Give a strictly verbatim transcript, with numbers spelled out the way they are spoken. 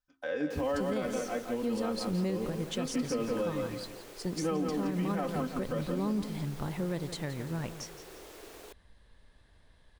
It's hard. To this, I, I he was also moved by the justice of the cause, since you know, the entire monarchy of Britain belonged to him by hereditary right.